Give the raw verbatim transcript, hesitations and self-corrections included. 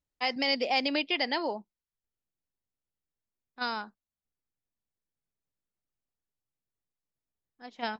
शायद मैंने एनिमेटेड है ना वो। हाँ। अच्छा।